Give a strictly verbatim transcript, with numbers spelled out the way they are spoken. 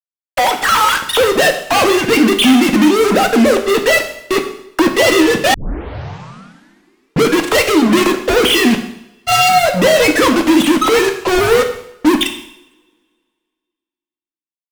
That's all the things that you need to be doing about the most is that that is that. But the second biggest portion, uh, that encompasses your credit score, which